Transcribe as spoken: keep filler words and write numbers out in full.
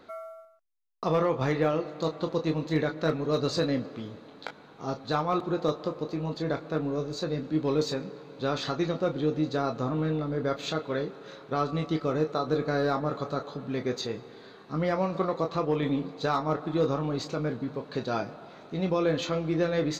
আবারও ভাইরাল তথ্য প্রতিমন্ত্রী ডাক্তার মুরাদ হোসেন এমপি। আর জামালপুরে তথ্য প্রতিমন্ত্রী ডাক্তার মুরাদ হোসেন এমপি বলেছেন, যা স্বাধীনতা বিরোধী, যা ধর্মের নামে ব্যবসা করে, রাজনীতি করে, তাদের গায়ে আমার কথা খুব লেগেছে। আমি এমন কোনো কথা বলিনি যা আমার প্রিয় ধর্ম ইসলামের বিপক্ষে যায়। তিনি বলেন, সংবিধানে